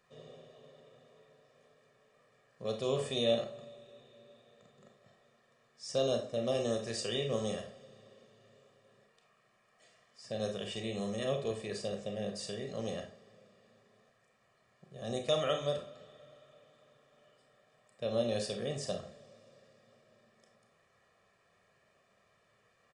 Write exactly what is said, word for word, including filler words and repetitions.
وتوفي سنة ثمانية وتسعين ومئة، سنة عشرين ومئة، وتوفي سنة ثمانية وتسعين ومئة، يعني كم عمر؟ ثمانية وسبعين سنة.